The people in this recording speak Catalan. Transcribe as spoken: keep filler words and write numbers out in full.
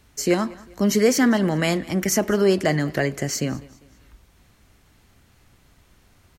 coincideix amb el moment en què s'ha produït la neutralització.